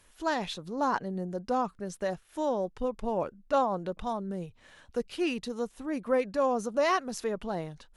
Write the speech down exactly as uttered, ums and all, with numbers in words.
flash of lightning in the darkness, their full purport dawned upon me. The key to the three great doors of the atmosphere plant.